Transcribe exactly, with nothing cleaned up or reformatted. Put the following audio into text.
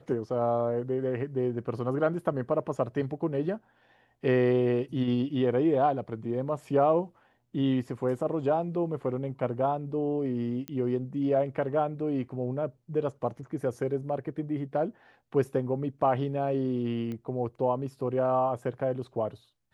o sea, de, de- de- de personas grandes también para pasar tiempo con ella. eh, y, y era ideal, aprendí demasiado y se fue desarrollando, me fueron encargando y, y hoy en día encargando y como una de las partes que sé hacer es marketing digital, pues tengo mi página y como toda mi historia acerca de los cuadros.